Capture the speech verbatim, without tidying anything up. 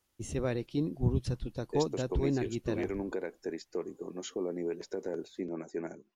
Izebarekin gurutzatutako datuen argitara. Estos comicios tuvieron un carácter histórico, no solo a nivel estatal, sino nacional.